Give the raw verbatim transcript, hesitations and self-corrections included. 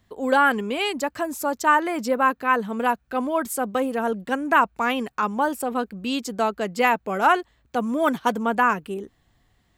उड़ानमे जखन शौचालय जेबा काल हमरा कमोडसँ बहि रहल गन्दा पानि आ मलसभक बीच दऽ कऽ जाय पड़ल तँ मोन हदमदा गेल।